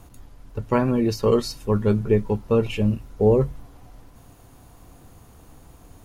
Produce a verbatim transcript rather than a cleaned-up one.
The primary source for the Greco-Persian War